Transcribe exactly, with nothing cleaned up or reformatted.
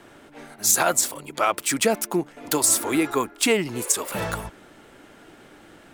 Zadzwoń, babciu, dziadku, do swojego dzielnicowego.